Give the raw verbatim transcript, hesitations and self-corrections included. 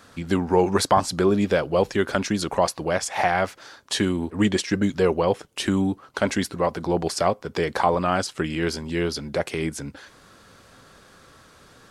the role responsibility that wealthier countries across the West have to redistribute their wealth to countries throughout the global South that they had colonized for years and years and decades. And